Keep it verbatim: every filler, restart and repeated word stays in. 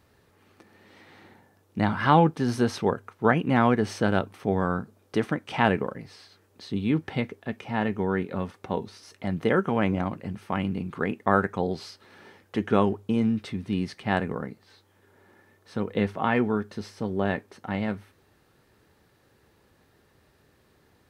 Now, how does this work? Right now it is set up for different categories. So you pick a category of posts, and they're going out and finding great articles to go into these categories. So if I were to select, I have